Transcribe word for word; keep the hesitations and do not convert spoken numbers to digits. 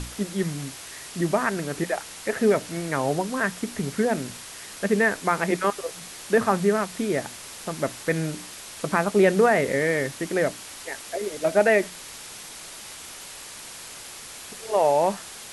อิ่มๆอยู่บ้านหนึ่งอาทิตย์อะก็คือแบบเหงามากๆคิดถึงเพื่อนแล้วทีเนี้ยบางอาทิตย์เนาะด้วยความที่ว่าพี่อะแบบเป็นสภานักเรียนด้วยเออพี่ก็เลยแบบเนี่ยเอ้ยเราก็ได้หรอ